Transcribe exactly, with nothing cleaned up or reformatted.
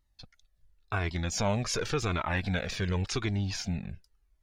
eigene Songs für seine eigene Erfüllung zu genießen.